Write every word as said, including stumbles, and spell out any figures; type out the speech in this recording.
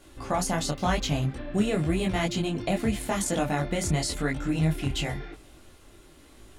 Across our supply chain, we are reimagining every facet of our business for a greener future.